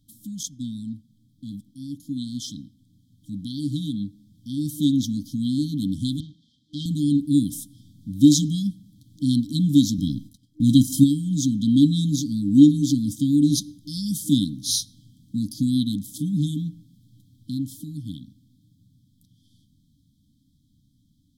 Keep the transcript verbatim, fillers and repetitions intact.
firstborn of all creation. For by him all things were created in heaven and on earth, visible and invisible, whether thrones or dominions or rulers or authorities, all things were created through him and for him.